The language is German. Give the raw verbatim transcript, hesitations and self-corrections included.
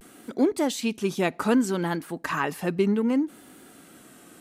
unterschiedlicher Konsonant-Vokal-Verbindungen